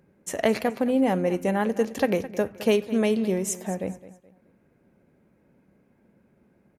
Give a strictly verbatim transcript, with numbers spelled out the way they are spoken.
È il capolinea meridionale del traghetto Cape May Lewis Ferry.